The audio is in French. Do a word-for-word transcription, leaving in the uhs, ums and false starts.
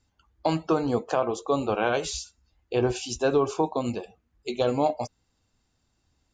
Antonio Carlos Gonda Reis est le fils d'Adolfo Conde, également ancien.